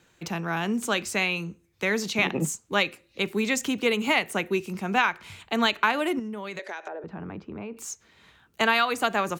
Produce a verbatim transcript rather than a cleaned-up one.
ten runs, like saying there's a chance. Mm-hmm. Like if we just keep getting hits, like we can come back. And like I would annoy the crap out of a ton of my teammates. And I always thought that was a